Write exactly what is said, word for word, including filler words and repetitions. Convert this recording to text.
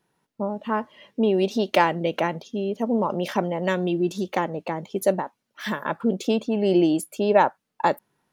ก็ถ้ามีวิธีการในการที่ถ้าคุณหมอมีคำแนะนำมีวิธีการในการที่จะแบบหาพื้นที่ที่ release ที่แบบอาจ